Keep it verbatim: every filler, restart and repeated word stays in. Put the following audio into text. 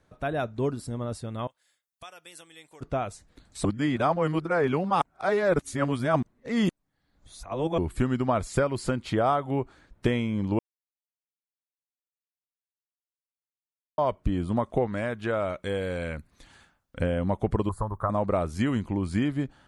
batalhador do cinema nacional. Parabéns ao Milen Cortaz. E o filme do Marcelo Santiago tem Lu Lopes, uma comédia, é, é, uma coprodução do Canal Brasil, inclusive,